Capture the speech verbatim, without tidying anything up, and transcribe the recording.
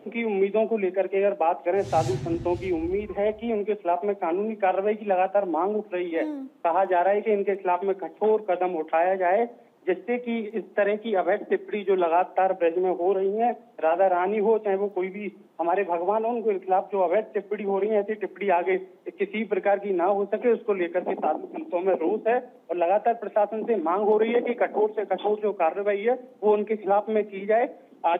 की उम्मीदों को लेकर के अगर बात करें, साधु संतों की उम्मीद है कि उनके खिलाफ में कानूनी कार्रवाई की लगातार मांग उठ रही है। कहा जा रहा है कि इनके खिलाफ में कठोर कदम उठाया जाए, जिससे कि इस तरह की अवैध टिप्पणी जो लगातार ब्रज में हो रही है, राधा रानी हो चाहे वो कोई भी हमारे भगवान हो, उनके खिलाफ जो अवैध टिप्पणी हो रही है, ऐसी टिप्पणी आगे किसी प्रकार की ना हो सके, उसको लेकर के साधु संतों में रोष है और लगातार प्रशासन से मांग हो रही है कि कठोर से कठोर जो कार्रवाई है वो उनके खिलाफ में की जाए।